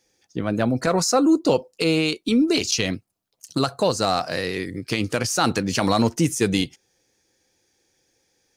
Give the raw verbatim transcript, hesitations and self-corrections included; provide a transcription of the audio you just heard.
gli mandiamo un caro saluto. E invece la cosa eh, che è interessante, diciamo la notizia di